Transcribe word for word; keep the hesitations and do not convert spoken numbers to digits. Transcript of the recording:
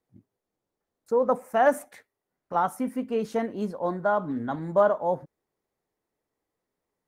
So the first classification is on the number of